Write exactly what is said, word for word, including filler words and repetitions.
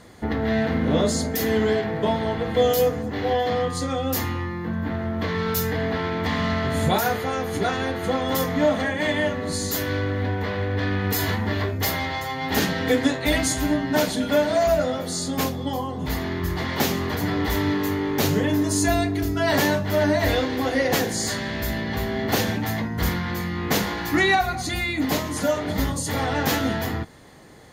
A spirit born of earth and water, fire flying from your hands. In the instant that you love someone, in the second that the hammer hits, reality runs up your spine.